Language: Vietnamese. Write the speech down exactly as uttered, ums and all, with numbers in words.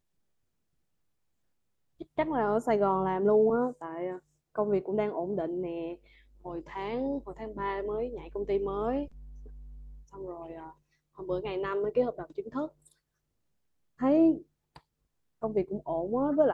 Chắc là ở Sài Gòn làm luôn á, tại công việc cũng đang ổn định nè. Hồi tháng hồi tháng ba mới nhảy công ty mới, xong rồi à, hôm bữa ngày năm mới ký hợp đồng chính thức. Thấy công việc cũng ổn á, với